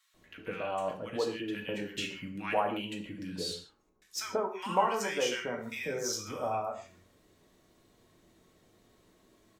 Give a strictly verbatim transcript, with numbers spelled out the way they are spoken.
about like, what is it intended to achieve, why do you need to do this. So modernization is uh,